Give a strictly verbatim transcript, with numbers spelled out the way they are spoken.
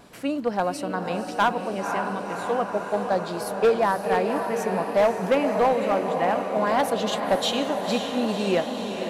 fim do relacionamento, estava conhecendo uma pessoa, por conta disso, ele a atraiu para esse motel, vendou os olhos dela com essa justificativa de que iria